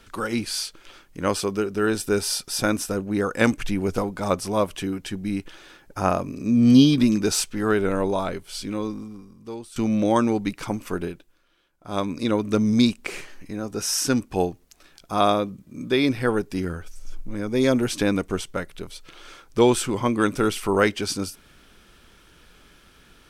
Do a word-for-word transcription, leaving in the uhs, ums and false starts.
grace. You know, so there there is this sense that we are empty without God's love, to to be um, needing the Spirit in our lives. You know, those who mourn will be comforted. Um, you know, the meek, you know, the simple, uh, they inherit the earth. You know, they understand the perspectives. Those who hunger and thirst for righteousness,